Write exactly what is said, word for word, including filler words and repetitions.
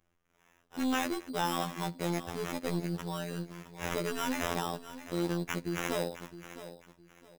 The largest well has been a piece of inventory sitting on a shelf waiting to be sold.